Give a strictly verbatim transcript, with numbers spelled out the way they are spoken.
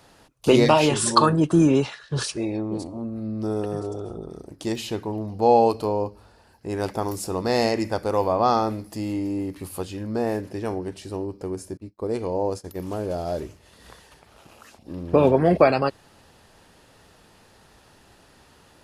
Chi Dei esce bias con un, cognitivi. sì, un, eh, chi esce con un voto in realtà non se lo merita, però va avanti più facilmente. Diciamo che ci sono tutte queste piccole cose che magari... Boh, mm, comunque la